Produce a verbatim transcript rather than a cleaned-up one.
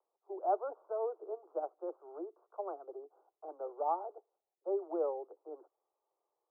Whoever sows injustice reaps calamity, and the rod they wield in